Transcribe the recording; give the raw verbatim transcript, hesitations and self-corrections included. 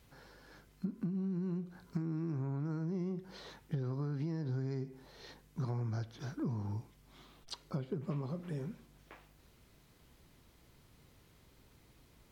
Mon ami, je reviendrai, grand matelot. Ah, je ne peux pas me rappeler. Hein.